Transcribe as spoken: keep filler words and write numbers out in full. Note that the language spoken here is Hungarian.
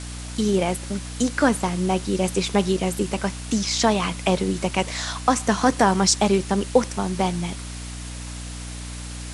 érezd, úgy igazán megérezd és megérezzétek a ti saját erőiteket, azt a hatalmas erőt, ami ott van benned.